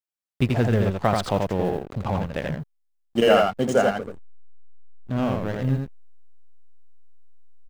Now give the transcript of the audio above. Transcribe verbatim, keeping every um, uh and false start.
because there's a cross-cultural component there. Yeah, exactly. Oh, right. And